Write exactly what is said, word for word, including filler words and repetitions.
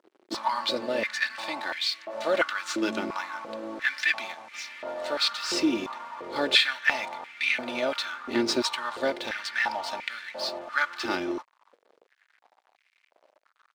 arms and legs and fingers. Vertebrates live on land. Amphibians. First seed. Hard-shell egg. The amniota. Ancestor of reptiles, mammals, and birds. Reptile.